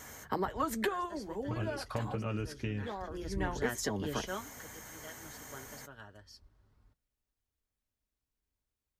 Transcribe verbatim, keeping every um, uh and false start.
I'm like, let's go, roll it up. Kommt und alles geht. You know, it's still in the front.